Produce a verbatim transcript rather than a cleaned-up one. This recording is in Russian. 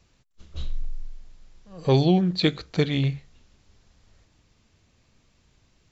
лунтик три